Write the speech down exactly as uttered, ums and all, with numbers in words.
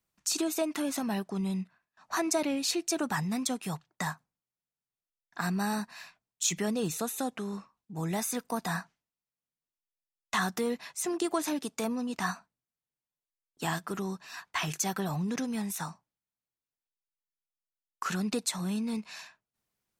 치료센터에서 말고는 환자를 실제로 만난 적이 없다. 아마 주변에 있었어도 몰랐을 거다. 다들 숨기고 살기 때문이다. 약으로 발작을 억누르면서. 그런데 저 애는